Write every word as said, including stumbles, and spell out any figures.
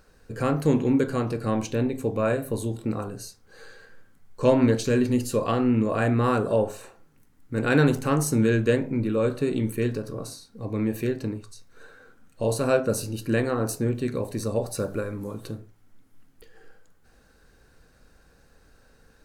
Bekannte und Unbekannte kamen ständig vorbei, versuchten alles. Komm, jetzt stell dich nicht so an, nur einmal auf. Wenn einer nicht tanzen will, denken die Leute, ihm fehlt etwas, aber mir fehlte nichts. Außer halt, dass ich nicht länger als nötig auf dieser Hochzeit bleiben wollte.